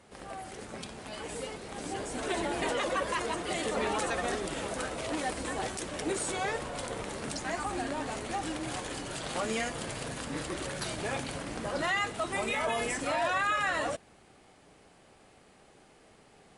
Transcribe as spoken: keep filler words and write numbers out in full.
Monsieur, on y est. Yes.